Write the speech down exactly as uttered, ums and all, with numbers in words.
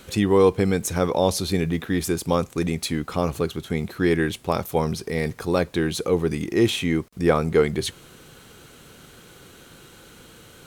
T-Royal payments have also seen a decrease this month, leading to conflicts between creators, platforms, and collectors over the issue. The ongoing disagreement